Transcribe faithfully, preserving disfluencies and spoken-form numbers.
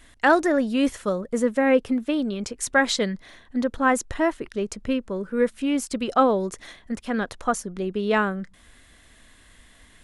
Elderly youthful is a very convenient expression and applies perfectly to people who refuse to be old and cannot possibly be young.